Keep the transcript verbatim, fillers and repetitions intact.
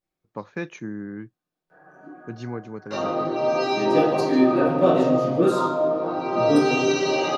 Parfait, tu dis-moi, dis-moi, tu allais dire quoi? Je vais dire parce que la plupart des gens qui bossent, ils bossent pour